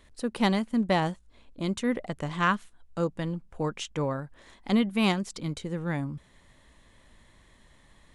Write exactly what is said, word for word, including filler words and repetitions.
So Kenneth and Beth entered at the half-open porch door and advanced into the room.